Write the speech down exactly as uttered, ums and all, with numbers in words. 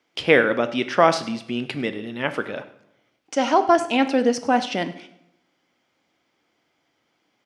care about the atrocities being committed in Africa? To help us answer this question,